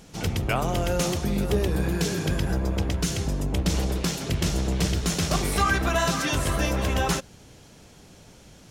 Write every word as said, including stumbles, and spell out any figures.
And I'll be there. I'm sorry, but I'm just thinking of